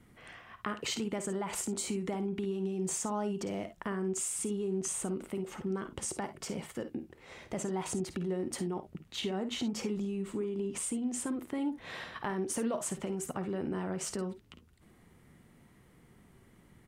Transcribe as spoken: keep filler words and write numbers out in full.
Actually, there's a lesson to then being inside it and seeing something from that perspective, that there's a lesson to be learnt to not judge until you've really seen something. Um, so lots of things that I've learnt there I still